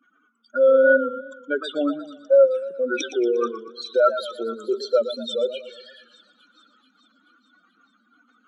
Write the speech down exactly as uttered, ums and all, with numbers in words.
Uh, next one, F underscore steps or footsteps and such.